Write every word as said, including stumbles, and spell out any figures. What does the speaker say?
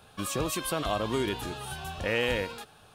Düz çalışıp sen araba üretiyoruz. Eee